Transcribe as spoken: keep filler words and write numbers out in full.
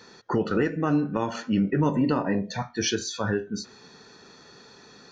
Kurt Rebmann warf ihm immer wieder ein taktisches Verhältnis.